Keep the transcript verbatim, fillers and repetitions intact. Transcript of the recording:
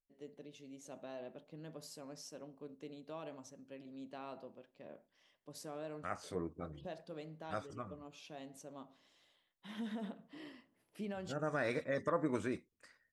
detentrici di sapere, perché noi possiamo essere un contenitore, ma sempre limitato, perché possiamo avere un Assolutamente. certo ventaglio di Assolutamente. conoscenze, ma fino a un No, no, certo ma è, è proprio così.